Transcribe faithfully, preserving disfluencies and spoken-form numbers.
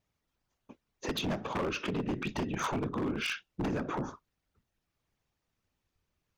C'est une approche que les députés du Front de gauche désapprouvent.